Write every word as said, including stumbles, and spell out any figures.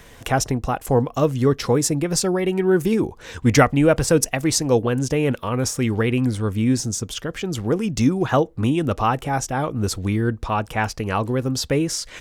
casting platform of your choice and give us a rating and review. We drop new episodes every single Wednesday, and honestly, ratings, reviews, and subscriptions really do help me and the podcast out in this weird podcasting algorithm space.